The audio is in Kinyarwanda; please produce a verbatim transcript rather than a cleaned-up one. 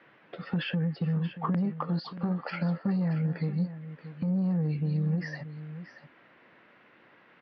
Dufashe urugero kuri Gospel Flava ya mbere yari yabereye muri Serena